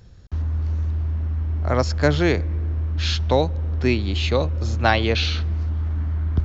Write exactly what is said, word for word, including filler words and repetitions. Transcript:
Расскажи, что ты еще знаешь.